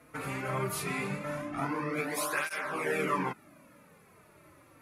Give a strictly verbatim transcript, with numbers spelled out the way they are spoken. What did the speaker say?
I'ma make it stop.